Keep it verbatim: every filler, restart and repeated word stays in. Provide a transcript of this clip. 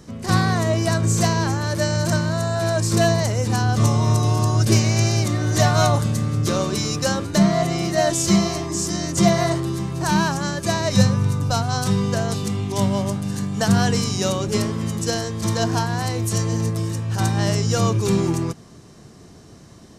太阳下的河水它不停流，有一个美丽的新世界，它在远方等我。那里有天真的孩子，还有孤